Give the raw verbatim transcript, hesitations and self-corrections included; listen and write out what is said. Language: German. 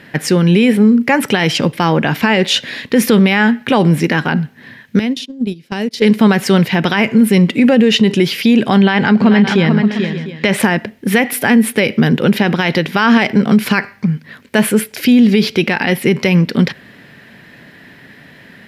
Informationen lesen, ganz gleich ob wahr oder falsch, desto mehr glauben sie daran. Menschen, die falsche Informationen verbreiten, sind überdurchschnittlich viel online am Kommentieren. Online am Kommentieren. Deshalb setzt ein Statement und verbreitet Wahrheiten und Fakten. Das ist viel wichtiger, als ihr denkt und